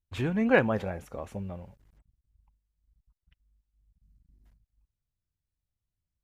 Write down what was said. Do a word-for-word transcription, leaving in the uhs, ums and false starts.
じゅうねんぐらい前じゃないですか、そんなの。